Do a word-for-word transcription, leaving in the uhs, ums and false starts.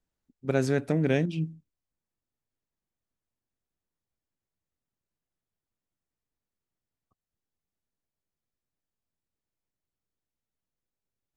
O Brasil é tão grande.